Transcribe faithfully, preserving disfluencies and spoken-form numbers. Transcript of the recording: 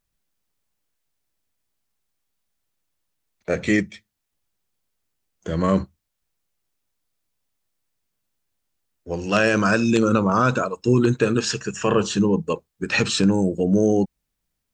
اكيد. تمام. والله يا معلم انا معاك على طول. انت نفسك تتفرج شنو بالضبط؟ بتحب شنو؟ غموض؟